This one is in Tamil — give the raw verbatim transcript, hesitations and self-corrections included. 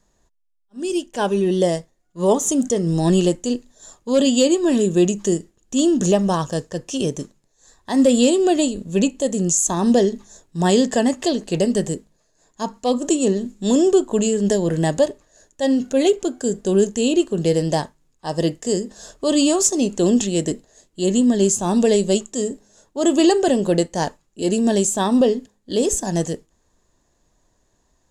அமெரிக்காவில் உள்ள வாஷிங்டன் மாநிலத்தில் ஒரு எரிமலை வெடித்து தீம்பிழம்பாக கக்கியது. அந்த எரிமலை வெடித்ததின் சாம்பல் மைல் கணக்கில் கிடந்தது. அப்பகுதியில் முன்பு குடியிருந்த ஒரு நபர் தன் பிழைப்புக்கு தொழில் தேடி கொண்டிருந்தார். அவருக்கு ஒரு யோசனை தோன்றியது. எரிமலை சாம்பலை வைத்து ஒரு விளம்பரம் கொடுத்தார். எரிமலை சாம்பல் லேசானது.